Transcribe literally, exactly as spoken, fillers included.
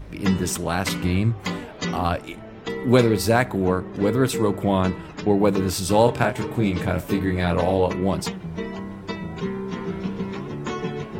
in this last game. Uh, whether it's Zach Orr, whether it's Roquan, or whether this is all Patrick Queen kind of figuring out all at once.